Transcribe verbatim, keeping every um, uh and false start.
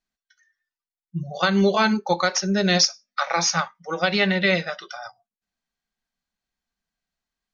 Mugan-mugan kokatzen denez, arraza Bulgarian ere hedatuta dago.